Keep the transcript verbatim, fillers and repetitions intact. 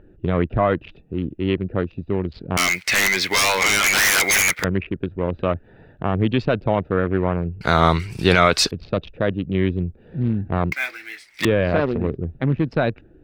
you know, he coached. He, he even coached his daughter's um, team as well. And I know that won the premiership as well. So um, he just had time for everyone. And um, you know, it's it's such tragic news and mm. um, sadly missed. Yeah, Sadly absolutely. Missed. And we should say